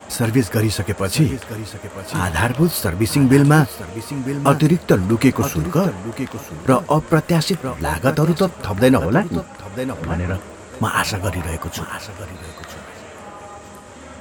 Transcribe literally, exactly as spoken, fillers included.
service गरिसकेपछि आधारभूत servicing बिलमा अतिरिक्त लुकेको शुल्क र अप्रत्याशित लागतहरू त थप्दैन होला नि भनेर म आशा गरिरहेको छु आशा गरिरहेको छु